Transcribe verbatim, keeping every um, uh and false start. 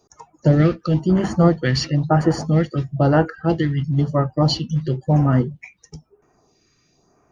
The route continues northwest and passes north of Balagh Haderach before crossing into Quamay.